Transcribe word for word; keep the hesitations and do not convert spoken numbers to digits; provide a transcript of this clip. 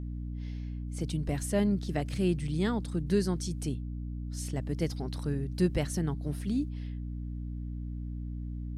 C'est une personne qui va créer du lien entre deux entités. Cela peut être entre deux personnes en conflit,